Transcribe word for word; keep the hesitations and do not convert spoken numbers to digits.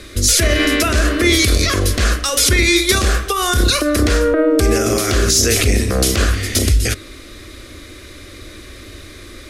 Stand by me, I'll be your fun. You know, I was thinking.